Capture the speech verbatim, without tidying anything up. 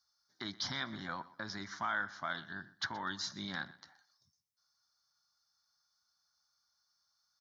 a cameo as a firefighter towards the end.